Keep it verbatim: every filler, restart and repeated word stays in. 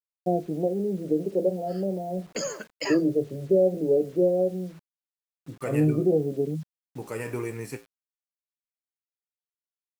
Nah cuma ini sidang tuh kadang lama Mas. Dia bisa sejam, dua jam. Bukannya dulu, gitu, bukannya dulu ini sih